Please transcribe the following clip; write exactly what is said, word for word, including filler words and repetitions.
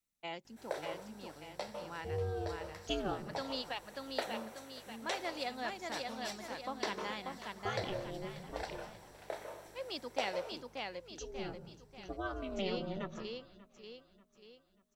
จิ้งจกแล้วไม่มีแล้วไม่มานะมานะจริงเหรอมันต้องมีแบบมันต้องมีแบบมันต้องมีแบบไม่จะเลี้ยงแบบจะเลี้ยงแบบมันจะป้องกันได้นะป้องกันได้ป้องกันได้ไม่มีตุ๊กแกเลยมีตุ๊กแกเลยมีตุ๊กแกเลยมีตุ๊กแกเพราะว่าไม่แมวเนี่ยนะจริงจริงจริง